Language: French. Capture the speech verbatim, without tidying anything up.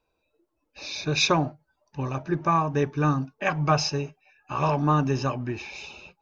Ce sont pour la plupart des plantes herbacées, rarement des arbustes.